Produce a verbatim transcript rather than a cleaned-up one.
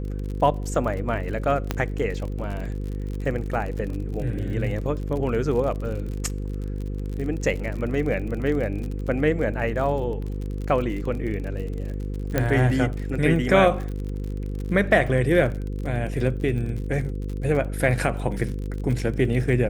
ป๊อปสมัยใหม่แล้วก็แพ็กเกจออกมาให้มันกลายเป็นวงนี้อะไรเงี้ยเพราะเพราะผมเลยรู้สึกว่าแบบเออนี่มันเจ๋งอ่ะมันไม่เหมือนมันไม่เหมือนมันไม่เหมือนไอดอลเกาหลีคนอื่นอะไรอย่างเงี้ยมันเป็นดีมันเป็นดีมากไม่แปลกเลยที่แบบศิลปินไม่ใช่แบบแฟนคลับของกลุ่มศิลปินนี้คือจะ